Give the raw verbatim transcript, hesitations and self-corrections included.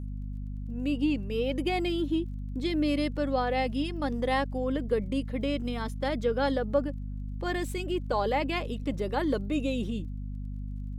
मिगी मेद गै नेईं ही जे मेरे परोआरै गी मंदरै कोल गड्डी खढेरने आस्तै जगह लब्भग, पर असें गी तौले गै इक जगह लब्भी गेई ही।